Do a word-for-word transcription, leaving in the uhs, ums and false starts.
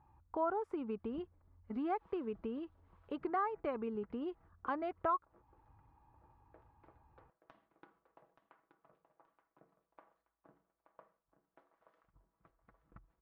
કોરોસિવિટી, reactivity, ઇગ્નાઇટેબિલિટી અને talk